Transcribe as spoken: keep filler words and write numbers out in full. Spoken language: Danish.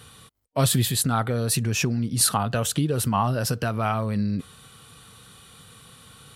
Også hvis vi snakker situationen i Israel, der er jo sket også meget. Altså, der var jo en